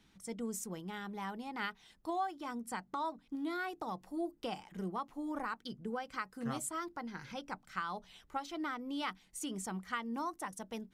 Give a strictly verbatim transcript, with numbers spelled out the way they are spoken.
จะดูสวยงามแล้วเนี่ยนะก็ยังจะต้องง่ายต่อผู้แกะหรือว่าผู้รับอีกด้วยค่ะคือไม่สร้างปัญหาให้กับเขาเพราะฉะนั้นเนี่ยสิ่งสำคัญนอกจากจะเป็น